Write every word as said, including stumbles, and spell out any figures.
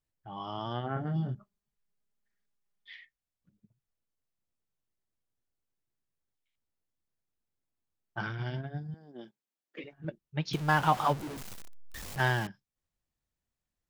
อ๋ออ่าไม่ไม่คิดมากเอาเอาอ่า